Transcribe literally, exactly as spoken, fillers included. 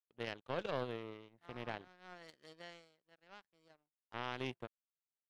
¿De alcohol o de en general? No, no, no, de, de, de, de rebaje, digamos. Ah, listo.